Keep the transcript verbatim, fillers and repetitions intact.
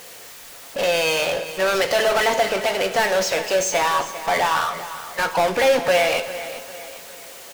Eh, no me meto luego con las tarjetas de crédito a no ser que sea para una compra y después